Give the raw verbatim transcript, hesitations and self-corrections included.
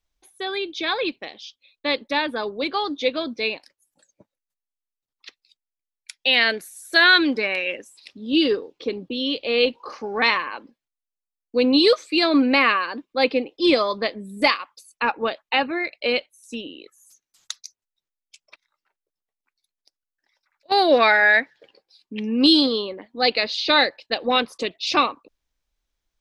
silly jellyfish that does a wiggle jiggle dance. And some days you can be a crab. When you feel mad, like an eel that zaps at whatever it sees. Or mean, like a shark that wants to chomp